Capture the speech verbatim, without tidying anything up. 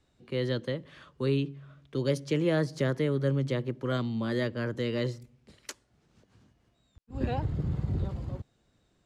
किया जाता है वही। तो गैस चलिए आज जाते हैं उधर में, जाके पूरा मजा करते हैं गैस।